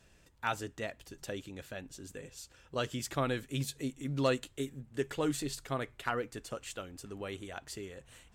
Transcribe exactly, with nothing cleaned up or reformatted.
as adept at taking offense as this. Like, he's kind of he's he, like it, the closest kind of character touchstone to the way he acts here